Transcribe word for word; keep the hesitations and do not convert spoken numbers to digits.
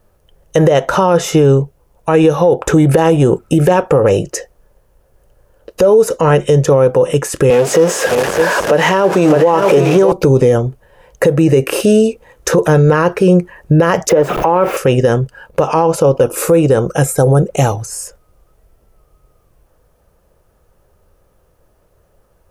and that cause you or your hope to evaluate, evaporate. Those aren't enjoyable experiences, but how we but walk how and we heal walk. through them could be the key to unlocking not just our freedom, but also the freedom of someone else.